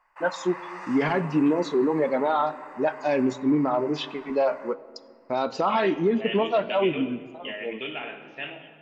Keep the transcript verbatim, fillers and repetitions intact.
نفسه يهدي الناس ويقول لهم يا جماعه لا المسلمين ما عملوش كده و... فبصراحه يلفت يعني نظرك قوي بيدل، يعني التصرف يعني. بيدل على التسامح